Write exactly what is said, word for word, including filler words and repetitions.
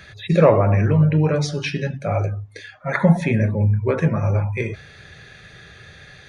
Si trova nell'Honduras occidentale, al confine con Guatemala e